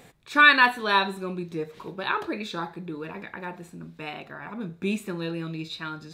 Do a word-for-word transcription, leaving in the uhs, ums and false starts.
Trying not to laugh is gonna be difficult, but I'm pretty sure I could do it. I got, I got this in the bag, all right? I've been beasting lately on these challenges